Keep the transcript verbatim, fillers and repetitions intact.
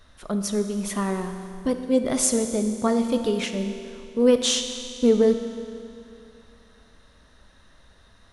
on serving Sarah, but with a certain qualification which we will